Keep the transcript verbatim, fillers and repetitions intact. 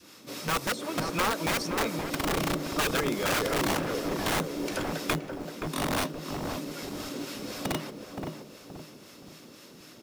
Now this one's not nesting. Oh, there you go.